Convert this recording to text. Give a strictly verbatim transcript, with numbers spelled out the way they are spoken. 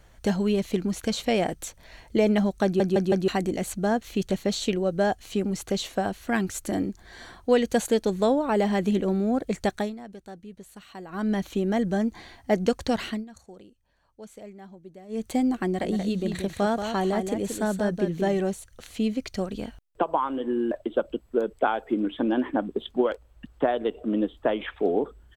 تهوية في المستشفيات، لأنه قد يكون أحد الأسباب في تفشي الوباء في مستشفى فرانكستون. ولتسليط الضوء على هذه الأمور التقينا بطبيب الصحة العامة في ملبورن الدكتور حنا خوري، وسألناه بداية عن رأيه بانخفاض حالات الإصابة بالفيروس في فيكتوريا. طبعا إذا بتعرفي إنه صرنا نحن بالأسبوع الثالث من ستاج فور،